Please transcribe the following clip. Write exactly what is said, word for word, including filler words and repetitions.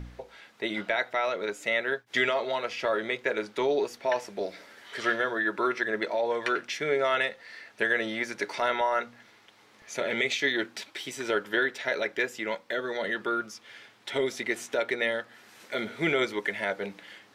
that you back file it with a sander. Do not want a sharp. You make that as dull as possible, because remember, your birds are going to be all over it, chewing on it. They're going to use it to climb on. So, and make sure your pieces are very tight like this. You don't ever want your birds' toes to get stuck in there. Um, who knows what can happen.